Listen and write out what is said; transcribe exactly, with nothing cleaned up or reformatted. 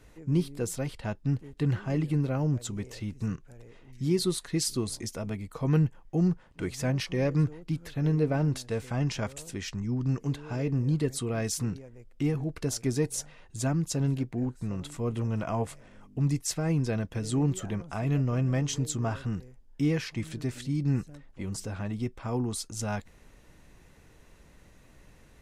nicht das Recht hatten, den heiligen Raum zu betreten. Jesus Christus ist aber gekommen, um durch sein Sterben die trennende Wand der Feindschaft zwischen Juden und Heiden niederzureißen. Er hob das Gesetz samt seinen Geboten und Forderungen auf, um die zwei in seiner Person zu dem einen neuen Menschen zu machen. Er stiftete Frieden, wie uns der heilige Paulus sagt.